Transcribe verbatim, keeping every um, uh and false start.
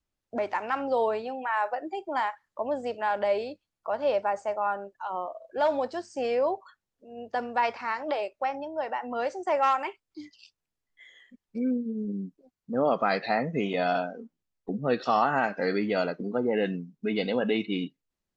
bảy tám năm rồi, nhưng mà vẫn thích là có một dịp nào đấy có thể vào Sài Gòn ở lâu một chút xíu, tầm vài tháng để quen những người bạn mới trong Sài Gòn ấy. Nếu mà vài tháng thì uh, cũng hơi khó ha, tại vì bây giờ là cũng có gia đình. Bây giờ nếu mà đi thì